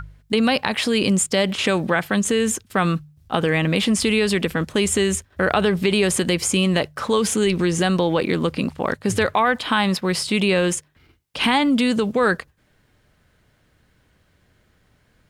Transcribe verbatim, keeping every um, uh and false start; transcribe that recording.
They might actually instead show references from other animation studios or different places or other videos that they've seen that closely resemble what you're looking for. Because there are times where studios can do the work